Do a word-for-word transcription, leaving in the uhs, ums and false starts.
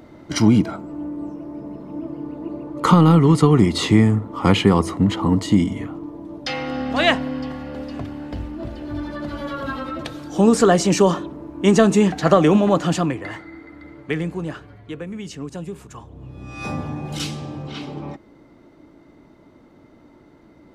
注意的。看来掳走李青还是要从长计议啊。王爷，鸿胪寺来信说，殷将军查到刘嬷嬷烫伤美人，梅林姑娘也被秘密请入将军府中。